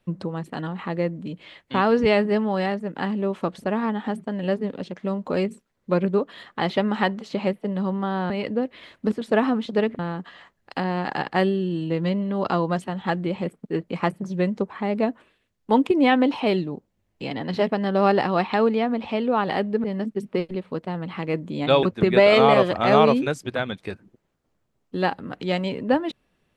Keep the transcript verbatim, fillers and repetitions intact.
بنته مثلا او الحاجات دي، مم. فعاوز يعزمه ويعزم اهله. فبصراحة انا حاسة ان لازم يبقى شكلهم كويس برضو، علشان ما حدش يحس ان هما يقدر. بس بصراحة مش لدرجة ما اقل منه، او مثلا حد يحس يحسس بنته بحاجة. ممكن يعمل حلو. يعني انا شايفه ان لو هو لا هو يحاول يعمل حلو على قد ما الناس تستلف وتعمل الحاجات دي، يعني لو كنت بجد انا اعرف بالغ انا اعرف قوي. ناس بتعمل كده. لا ما- يعني ده مش